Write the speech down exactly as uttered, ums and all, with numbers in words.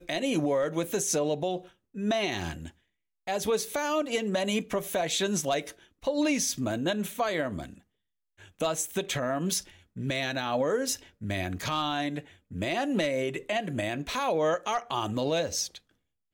any word with the syllable man, as was found in many professions like policemen and firemen. Thus the terms man-hours, mankind, man-made, and manpower are on the list.